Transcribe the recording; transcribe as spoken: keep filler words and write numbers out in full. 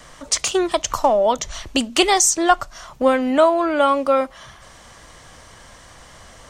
what King had called beginner's luck were no longer